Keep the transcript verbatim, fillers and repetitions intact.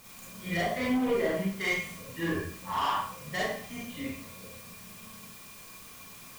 Il atteignait la vitesse de à d'altitude.